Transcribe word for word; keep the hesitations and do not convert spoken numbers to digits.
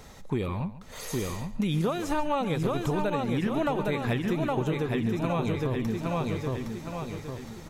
고요. 고요. 근데 이런 상황에서 더군다나 일본하고 되게 갈등이 고조되고 있는 상황에서 상황에서